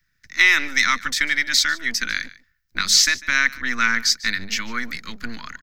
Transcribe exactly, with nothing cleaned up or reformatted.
and the opportunity to serve you today. Now sit back, relax, and enjoy the open water.